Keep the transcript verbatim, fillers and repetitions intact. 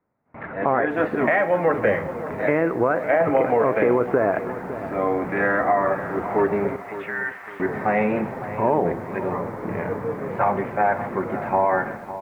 And all right. And one more thing. And what? And one more okay, thing. Okay, what's that? So there are recording pictures, replaying, oh, like little yeah. sound effects for guitar.